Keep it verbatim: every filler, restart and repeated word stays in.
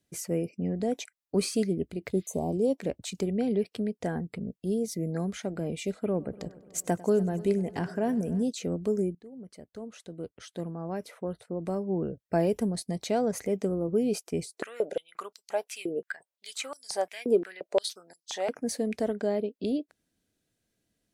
из своих неудач усилили прикрытие Аллегро четырьмя легкими танками и звеном шагающих роботов. С такой мобильной охраной нечего было и думать о том, чтобы штурмовать форт в лобовую, поэтому сначала следовало вывести из строя бронегруппу противника, для чего на задание были посланы Джек на своем Таргаре и